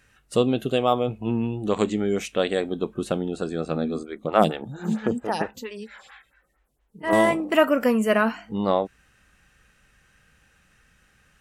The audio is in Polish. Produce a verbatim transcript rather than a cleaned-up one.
Co my tutaj mamy? Hmm, dochodzimy już tak jakby do plusa minusa związanego z wykonaniem. Tak, czyli no, brak organizera. No.